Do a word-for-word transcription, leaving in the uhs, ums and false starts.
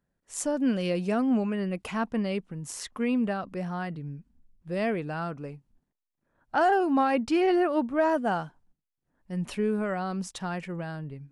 Suddenly, a young woman in a cap and apron screamed out behind him, very loudly, "Oh, my dear little brother!" and threw her arms tight around him.